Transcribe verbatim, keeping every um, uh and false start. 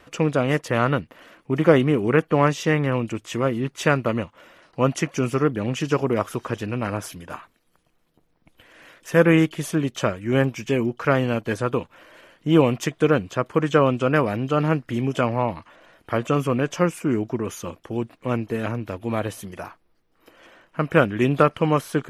총장의 제안은 우리가 이미 오랫동안 시행해온 조치와 일치한다며 원칙 준수를 명시적으로 약속하지는 않았습니다. 세르히 키슬리차 유엔 주재 우크라이나 대사도 이 원칙들은 자포리자 원전의 완전한 비무장화와 발전소 내 철수 요구로서 보완돼야 한다고 말했습니다. 한편 린다 토머스